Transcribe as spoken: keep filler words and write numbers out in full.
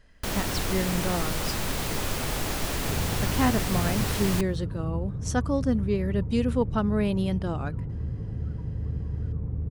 Cats rearing dogs. A cat of mine, a few years ago, suckled and reared a beautiful Pomeranian dog.